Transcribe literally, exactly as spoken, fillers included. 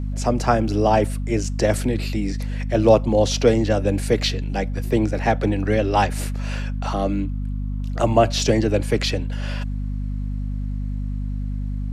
Sometimes life is definitely a lot more stranger than fiction. Like the things that happen in real life um, are much stranger than fiction.